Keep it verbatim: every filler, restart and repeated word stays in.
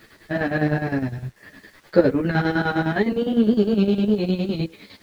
కరుణాని